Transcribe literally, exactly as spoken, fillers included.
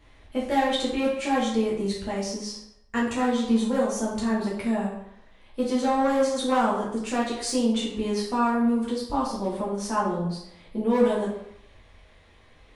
If there is to be a tragedy at these places, and tragedies will sometimes occur, it is always as well that the tragic scene should be as far removed as possible from the salons, in order that